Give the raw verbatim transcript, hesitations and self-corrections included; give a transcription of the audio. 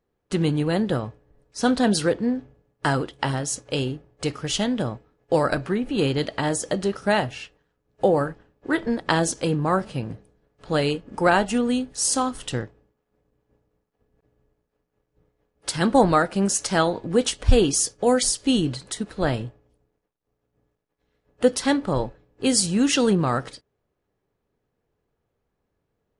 Diminuendo, sometimes written out as a decrescendo, or abbreviated as a decresce, or written as a marking. Play gradually softer. Tempo markings tell which pace or speed to play. The tempo is usually marked